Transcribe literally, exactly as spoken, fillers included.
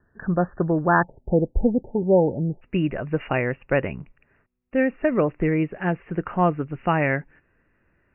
combustible wax played a pivotal role in the speed of the fire spreading. There are several theories as to the cause of the fire.